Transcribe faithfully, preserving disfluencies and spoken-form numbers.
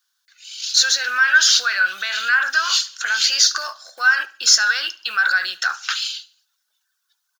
Sus hermanos fueron Bernardo, Francisco, Juan, Isabel y Margarita.